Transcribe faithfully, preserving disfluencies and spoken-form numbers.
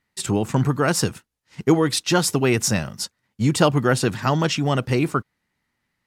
tool from Progressive. It works just the way it sounds. You tell Progressive how much you want to pay for